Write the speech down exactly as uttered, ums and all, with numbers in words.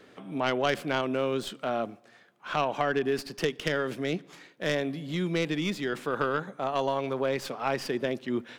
My wife now knows um, how hard it is to take care of me, and you made it easier for her uh, along the way, so I say thank you